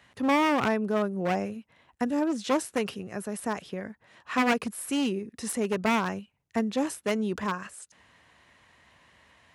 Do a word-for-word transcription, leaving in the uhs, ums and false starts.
Tomorrow I am going away, and I was just thinking as I sat here how I could see you to say goodbye, and just then you passed.